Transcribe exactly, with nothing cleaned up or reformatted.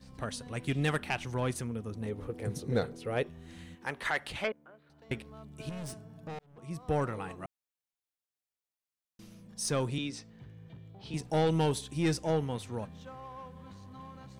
person. Like, you'd never catch Royce in one of those neighbourhood council meetings, no. right? And Carcano, like, he's he's borderline, right? So he's he's almost he is almost right.